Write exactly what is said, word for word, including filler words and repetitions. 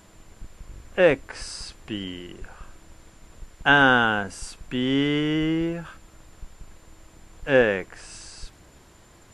expire, inspire, expire.